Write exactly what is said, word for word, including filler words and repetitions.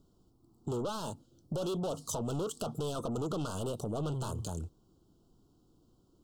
หรือว่าบริบทของมนุษย์กับแมวกับมนุษย์กับหมาเนี่ยผมว่ามันต่างกัน